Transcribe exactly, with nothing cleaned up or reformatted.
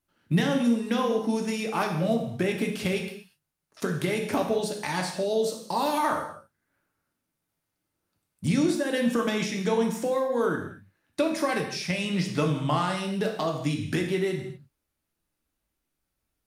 Now you know who the I won't bake a cake for gay couples assholes are. Use that information going forward. Don't try to change the mind of the bigoted